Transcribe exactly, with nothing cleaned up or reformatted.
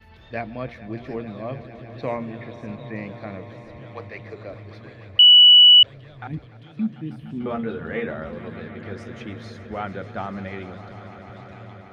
that much with Jordan Love, so I'm interested in seeing kind of what they cook up this week. I think this flew under the radar a little bit because the Chiefs wound up dominating